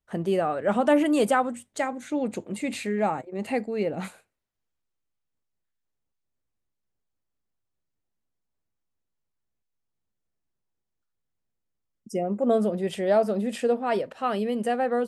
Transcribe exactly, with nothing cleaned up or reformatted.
很地道。然后但是你也架不架不住总去吃啊，因为太贵了。行，不能总去吃，要总去吃的话也胖，因为你在外边儿